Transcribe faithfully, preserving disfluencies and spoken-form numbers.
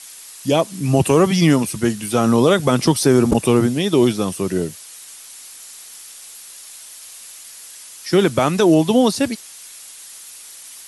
Ya motora biniyor musun peki düzenli olarak? Ben çok severim motora binmeyi de o yüzden soruyorum. Şöyle ben de oldum ama hep